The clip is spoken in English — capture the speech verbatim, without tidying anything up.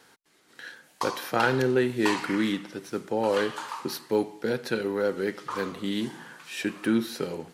But finally he agreed that the boy, who spoke better Arabic than he, should do so.